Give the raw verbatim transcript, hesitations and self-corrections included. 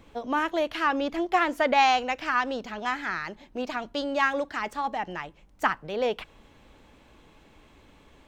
เยอะมากเลยค่ะมีทั้งการแสดงนะคะมีทั้งอาหารมีทั้งปิ้งย่างลูกค้าชอบแบบไหนจัดได้เลยค่ะ